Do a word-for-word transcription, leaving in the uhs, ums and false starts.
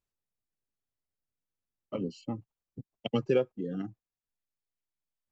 Olha só. É uma terapia, né?